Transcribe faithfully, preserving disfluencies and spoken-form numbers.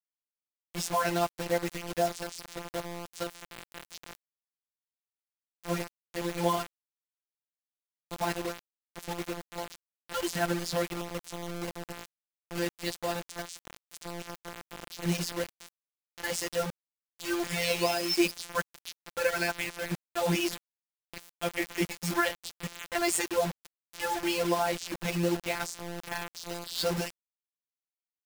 He's smart enough that everything he does has some sort of go ahead, say what you want. But by the way, before we go to lunch, I was having this argument with someone who had just bought a Tesla, and he's rich. And I said to him, you hey, why he's rich, whatever that means, or no, he's rich, he's rich. And I said to him, you realize you pay no gas taxes, so that